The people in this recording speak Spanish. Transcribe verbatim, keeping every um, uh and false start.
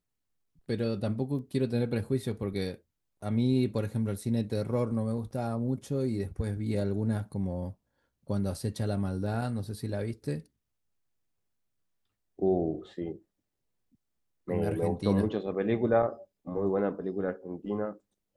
pero tampoco quiero tener prejuicios porque a mí, por ejemplo, el cine de terror no me gustaba mucho y después vi algunas como Cuando acecha la maldad, no sé si la viste, Uh, sí, una me, me gustó argentina. mucho esa película, muy buena película argentina.